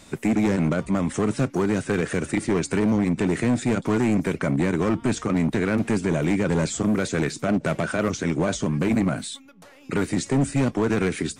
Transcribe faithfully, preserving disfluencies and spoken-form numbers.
Tiria en Batman Fuerza puede hacer ejercicio extremo. Inteligencia puede intercambiar golpes con integrantes de la Liga de las Sombras, el Espantapájaros, el Guasón, Bane y más. Resistencia puede resistir